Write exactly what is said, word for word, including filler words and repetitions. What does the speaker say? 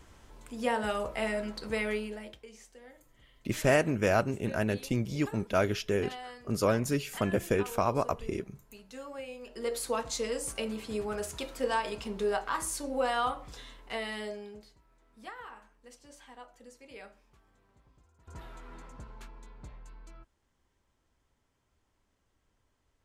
yellow and very like Easter. Die Fäden werden in einer Tingierung dargestellt und sollen sich von der Feldfarbe abheben. Lip swatches, and if you want to skip to that, you can do that as well. And yeah, let's just head up to this video.